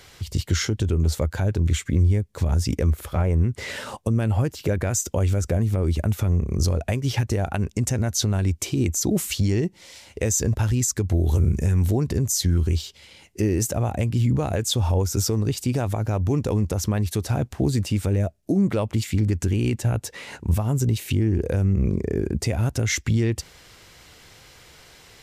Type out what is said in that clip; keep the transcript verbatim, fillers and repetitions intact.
richtig geschüttet und es war kalt und wir spielen hier quasi im Freien. Und mein heutiger Gast, oh, ich weiß gar nicht, wo ich anfangen soll. Eigentlich hat er an Internationalität so viel. Er ist in Paris geboren, wohnt in Zürich, ist aber eigentlich überall zu Hause, ist so ein richtiger Vagabund und das meine ich total positiv, weil er unglaublich viel gedreht hat, wahnsinnig viel ähm, Theater spielt.